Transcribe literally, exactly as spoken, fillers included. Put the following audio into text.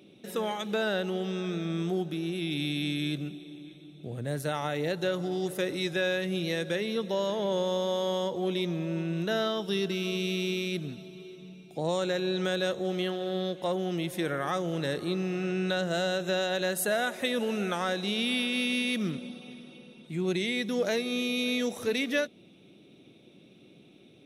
ثعبان مبين ونزع يده فإذا هي بيضاء للناظرين قال الملأ من قوم فرعون إن هذا لساحر عليم يريد أن يخرج